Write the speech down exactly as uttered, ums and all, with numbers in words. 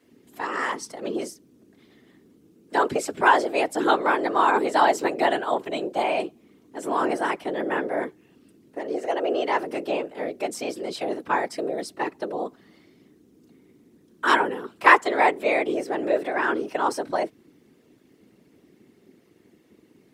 fast. I mean, he's... Don't be surprised if he hits a home run tomorrow. He's always been good on opening day, as long as I can remember. But he's going to be neat to have a good game, or a good season this year. The Pirates going to be respectable. I don't know. Captain Redbeard, he's been moved around. He can also play